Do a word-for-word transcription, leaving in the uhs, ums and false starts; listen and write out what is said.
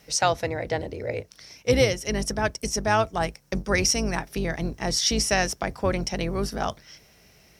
yourself and your identity, right? It is. And it's about, it's about like embracing that fear. And as she says, by quoting Teddy Roosevelt,